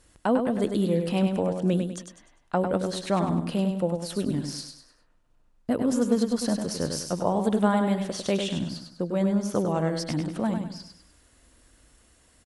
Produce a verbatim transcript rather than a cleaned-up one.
Out of the eater came forth meat, out of the strong came forth sweetness. It was the visible synthesis of all the divine manifestations, the winds, the waters, and the flames.